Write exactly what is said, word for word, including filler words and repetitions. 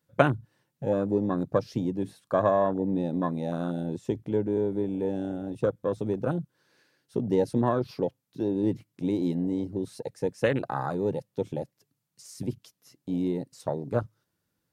hvor mange par ski du skal ha, hvor mange sykler du vil kjøpe og så videre. Så det som har slått virkelig inn i hos X X L er jo rett og slett svikt i salget.